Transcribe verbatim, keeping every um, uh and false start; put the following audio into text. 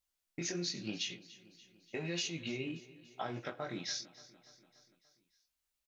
Pensa no seguinte, eu já cheguei a ir para Paris.